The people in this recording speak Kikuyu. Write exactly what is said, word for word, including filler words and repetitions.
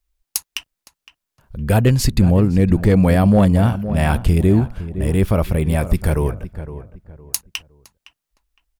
Garden City Mall nĩ nduka ĩmwe ya mwanya na ya kĩrĩu na ĩrĩ barabara-inĩ ya Thika Road.